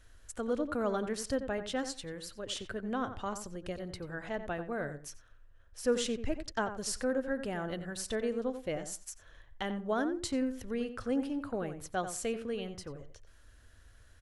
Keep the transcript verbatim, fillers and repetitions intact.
The little girl understood by gestures what she could not possibly get into her head by words, so she picked up the skirt of her gown in her sturdy little fists, and one, two, three clinking coins fell safely into it.